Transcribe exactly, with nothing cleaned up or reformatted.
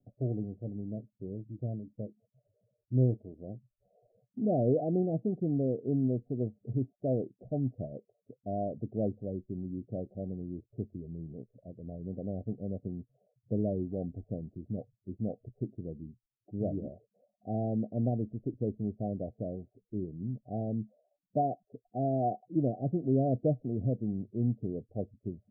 a falling economy next year. You can't expect miracles, right? No, I mean, I think in the in the sort of historic context, uh, the growth rate in the U K economy is pretty anemic at the moment. I mean, I think anything below one percent is not is not particularly great, yeah. um, and that is the situation we find ourselves in. Um, but uh, you know, I think we are definitely heading into a positive